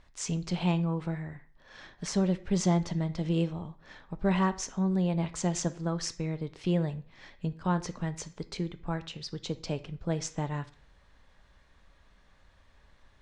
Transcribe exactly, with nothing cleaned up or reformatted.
that seemed to hang over her, a sort of presentiment of evil, or perhaps only an excess of low-spirited feeling in consequence of the two departures which had taken place that afternoon.